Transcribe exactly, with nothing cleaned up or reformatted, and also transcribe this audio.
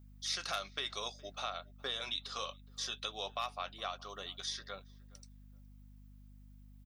施坦贝格湖畔贝恩里特是德国巴伐利亚州的一个市镇。